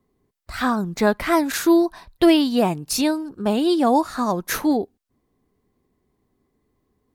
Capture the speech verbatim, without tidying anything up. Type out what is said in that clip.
躺着看书对眼睛没有好处。